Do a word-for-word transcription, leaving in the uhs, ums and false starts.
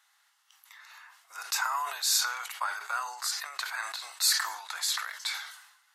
The town is served by the Bells Independent School District.